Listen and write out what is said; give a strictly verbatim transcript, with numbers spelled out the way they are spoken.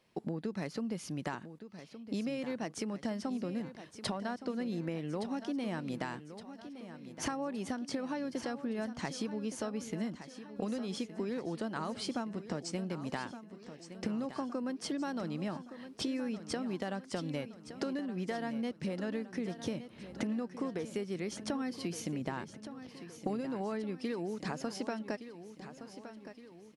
모두 발송됐습니다. 이메일을 받지 못한 성도는 전화 또는 이메일로 확인해야 합니다. 사월 이삼칠 화요제자 훈련 다시 보기 서비스는 오는 이십구일 오전 아홉 시 반부터 진행됩니다. 등록 헌금은 칠만 원이며 티유이 점 위다락 점 넷 또는 위다락넷 배너를 클릭해 등록 후 메시지를 시청할 수 있습니다. 오는 오월 육일 오후 다섯 시 반까지